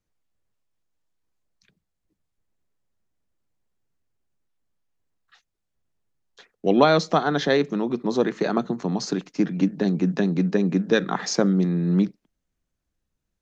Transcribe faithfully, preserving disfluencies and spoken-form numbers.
والله يا اسطى، انا شايف من وجهة نظري في اماكن في مصر كتير جدا جدا جدا جدا احسن من مية